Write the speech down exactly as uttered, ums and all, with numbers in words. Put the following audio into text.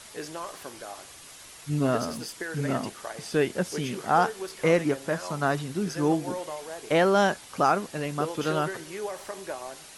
is not from God. Não, não. Isso aí, assim, a Ellie, a personagem do jogo, ela, claro, ela é imatura na,